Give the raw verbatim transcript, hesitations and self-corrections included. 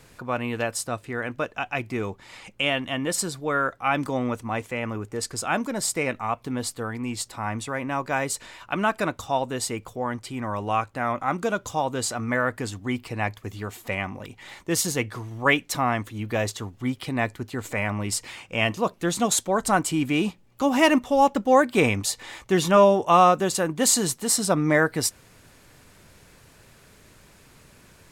about any of that stuff here, and but I, I do, and and this is where I'm going with my family with this, because I'm going to stay an optimist during these times right now, guys. I'm not going to call this a quarantine or a lockdown. I'm going to call this America's reconnect with your family. This is a great time for you guys to reconnect with your families. And look, there's no sports on T V. Go ahead and pull out the board games. There's no uh there's a, this is this is America's